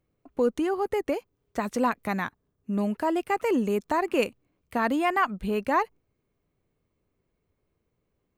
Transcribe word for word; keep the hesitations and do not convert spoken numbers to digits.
ᱯᱟᱹᱛᱭᱟᱹᱣ ᱦᱚᱛᱮᱛᱮ ᱪᱟᱪᱟᱞᱟᱜ ᱠᱟᱱᱟ ᱾ ᱱᱚᱝᱠᱟ ᱞᱮᱠᱟᱛᱮ ᱞᱮᱛᱟᱲ ᱜᱮ ᱠᱟᱹᱨᱤᱭᱟᱱᱟᱜ ᱵᱷᱮᱜᱟᱨ